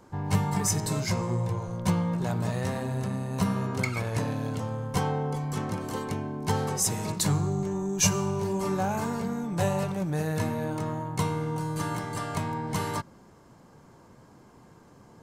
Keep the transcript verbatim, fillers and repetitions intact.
Mais c'est toujours la même mer. C'est toujours la même mer.